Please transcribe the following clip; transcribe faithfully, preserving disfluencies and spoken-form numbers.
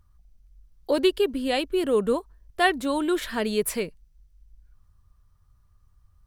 ওদিকে ভিআইপি রোডও তার জৌলুস হারিয়েছে।